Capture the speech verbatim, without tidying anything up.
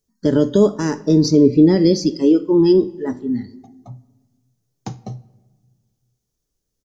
derrotó a en semifinales y cayó con en la final.